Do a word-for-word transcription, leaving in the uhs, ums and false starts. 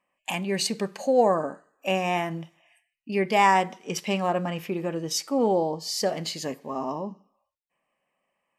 and you're super poor and your dad is paying a lot of money for you to go to the school. So, and she's like, well,